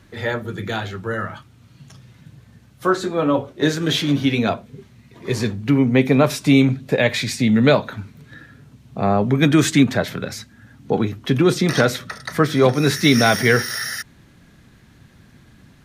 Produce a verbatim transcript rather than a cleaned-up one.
have with the Gaggia Brera. First thing we want to know, is the machine heating up? Is it doing make enough steam to actually steam your milk? Uh, we're going to do a steam test for this. What we to do a steam test, first we open the steam knob here.